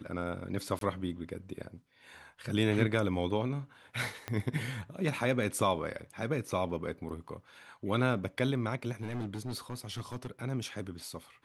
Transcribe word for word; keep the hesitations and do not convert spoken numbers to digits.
انا نفسي افرح بيك بجد يعني. خلينا نرجع لموضوعنا. هي الحياة بقت صعبة، يعني الحياة بقت صعبة، بقت مرهقة. وانا بتكلم معاك ان احنا نعمل بيزنس خاص عشان خاطر انا مش حابب السفر.